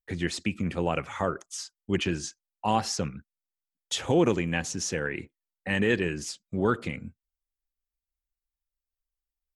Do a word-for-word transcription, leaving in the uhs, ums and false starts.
because you're speaking to a lot of hearts, which is awesome, totally necessary, and it is working.